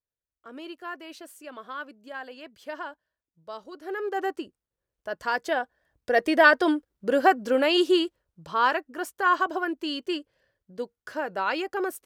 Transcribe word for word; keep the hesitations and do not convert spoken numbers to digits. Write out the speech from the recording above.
अमेरिकादेशस्य महाविद्यालयेभ्यः बहुधनं ददति, तथा च प्रतिदातुं बृहद्ऋणैः भारग्रस्ताः भवन्ति इति दुःखदायकम् अस्ति।